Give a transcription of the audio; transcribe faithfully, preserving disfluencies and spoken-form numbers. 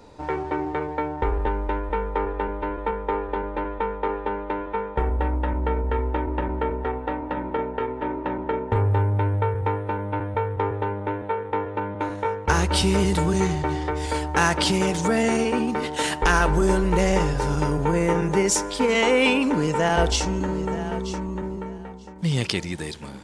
I can't win, I can't reign, I will never win this game without you. Minha querida irmã,